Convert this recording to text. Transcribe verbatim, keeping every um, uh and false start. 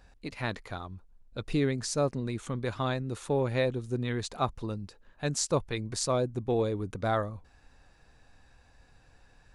It had come, appearing suddenly from behind the forehead of the nearest upland and stopping beside the boy with the barrow.